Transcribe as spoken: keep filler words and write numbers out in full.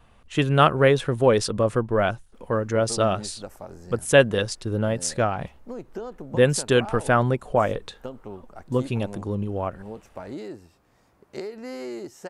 She did not raise her voice above her breath or address us, but said this to the night sky, then stood profoundly quiet, looking at the gloomy water.